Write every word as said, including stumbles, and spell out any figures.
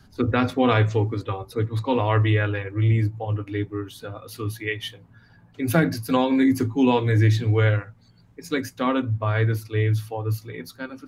So that's what I focused on. So it was called R B L A, Release Bonded Laborers uh, Association. In fact, it's an it's a cool organization where it's like started by the slaves for the slaves kind of a